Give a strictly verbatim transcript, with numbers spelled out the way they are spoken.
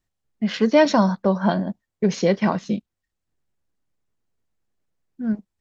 时间上都很有协调性。嗯。